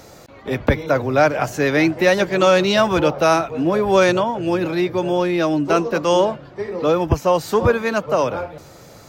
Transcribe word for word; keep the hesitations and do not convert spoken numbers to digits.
Espectacular, hace veinte años que no veníamos, pero está muy bueno, muy rico, muy abundante todo. Lo hemos pasado súper bien hasta ahora.